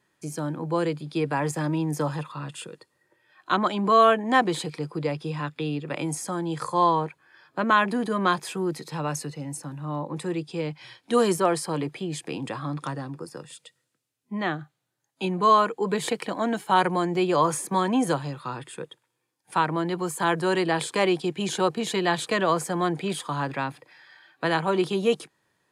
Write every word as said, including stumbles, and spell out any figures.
عزیزان او بار دیگه بر زمین ظاهر خواهد شد. اما این بار نه به شکل کودکی حقیر و انسانی خار و مردود و مطرود توسط انسانها، اونطوری که دو هزار سال پیش به این جهان قدم گذاشت. نه، این بار او به شکل آن فرمانده آسمانی ظاهر خواهد شد. فرمانده و سردار لشکری که پیشا پیش لشکر آسمان پیش خواهد رفت و در حالی که یک